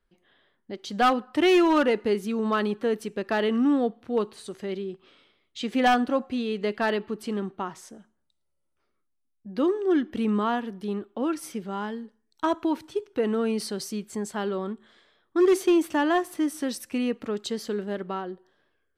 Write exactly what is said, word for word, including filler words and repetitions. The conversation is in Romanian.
Deci dau trei ore pe zi umanității pe care nu o pot suferi și filantropiei de care puțin îmi pasă. Domnul primar din Orcival a poftit pe noi însosiți în salon, unde se instalase să-și scrie procesul verbal.